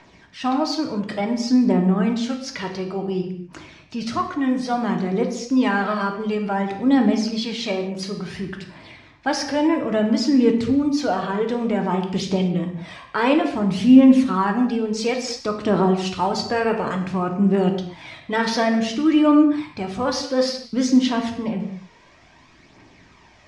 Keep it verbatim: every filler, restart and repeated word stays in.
Chancen und Grenzen der neuen Schutzkategorie. Die trockenen Sommer der letzten Jahre haben dem Wald unermessliche Schäden zugefügt. Was können oder müssen wir tun zur Erhaltung der Waldbestände? Eine von vielen Fragen, die uns jetzt Doktor Ralf Strausberger beantworten wird. Nach seinem Studium der Forstwissenschaften in